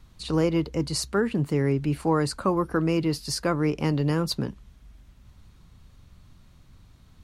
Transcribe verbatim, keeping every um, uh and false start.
postulated a dispersion theory before his coworker made his discovery and announcement.